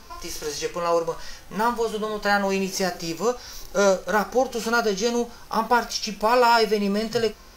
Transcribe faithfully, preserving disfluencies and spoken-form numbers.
optsprezece până la urmă. N-am văzut, domnul Traian, o inițiativă. Raportul suna de genul, am participat la evenimentele